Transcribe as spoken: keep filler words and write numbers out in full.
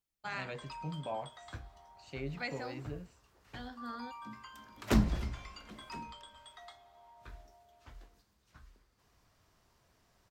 Lá. É, vai ser tipo um box cheio de vai coisas. Aham. Um... Uhum.